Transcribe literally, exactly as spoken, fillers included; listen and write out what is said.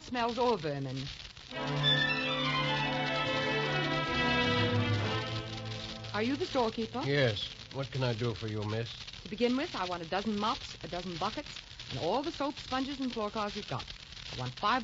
Smells oorwormen. Are you the storekeeper? Yes. What can I do for you, miss? To begin with, I want a dozen mops, a dozen buckets, and all the soap, sponges, and floor cloths you've got. I want five